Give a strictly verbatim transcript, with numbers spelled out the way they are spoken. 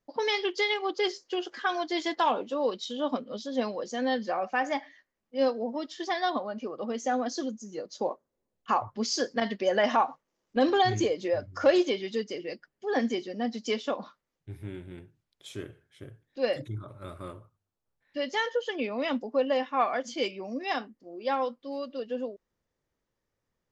后面就经历过这，就是看过这些道理之后，我其实很多事情，我现在只要发现，因为我会出现任何问题，我都会先问是不是自己的错。好，不是，那就别内耗。能不能解决？嗯、可以解决就解决，不能解决那就接受。嗯哼哼，是是，对，挺好，嗯哼。对，这样就是你永远不会内耗，而且永远不要多对，就是